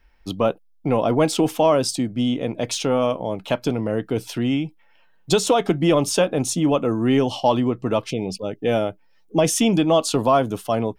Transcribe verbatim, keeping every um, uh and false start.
But, you know, I went so far as to be an extra on Captain America three, just so I could be on set and see what a real Hollywood production was like. Yeah. My scene did not survive the final